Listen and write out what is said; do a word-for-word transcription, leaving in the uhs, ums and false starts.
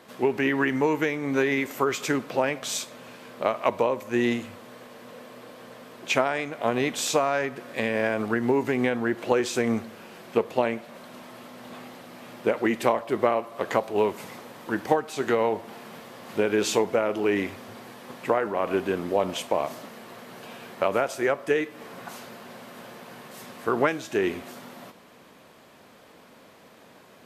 We'll be removing the first two planks uh, above the chine on each side and removing and replacing the plank that we talked about a couple of reports ago that is so badly dry rotted in one spot. Now that's the update for Wednesday,